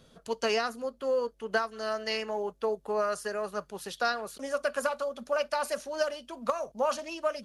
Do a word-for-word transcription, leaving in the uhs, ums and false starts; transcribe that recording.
По Таязмото отдавна не е имало толкова сериозна посещаемост. И за наказателното поле та се в удар и тук гол. Може ли има ли?